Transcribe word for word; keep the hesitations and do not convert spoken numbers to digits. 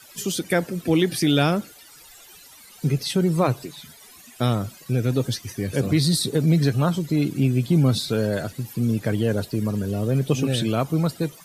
σου κάπου πολύ ψηλά. Γιατί είσαι ορειβάτης. Α, ναι, δεν το είχα σκεφτεί αυτό. Επίσης, μην ξεχνάς ότι η δική μας αυτή τη στιγμή η καριέρα στη Μαρμελάδα είναι τόσο ναι. ψηλά που είμαστε